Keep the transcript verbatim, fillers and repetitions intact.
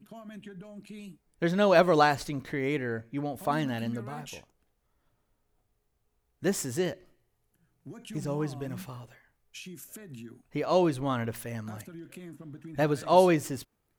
torment your donkey. There's no everlasting creator. You won't find that in the Bible. This is it. He's always been a father. She fed you. He always wanted a family. After you came from between that was always his